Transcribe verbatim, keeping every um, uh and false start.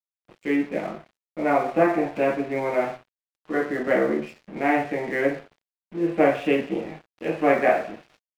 face down. And now the second step is you want to grip your beverage nice and good. Just start shaking it. Just like that. Just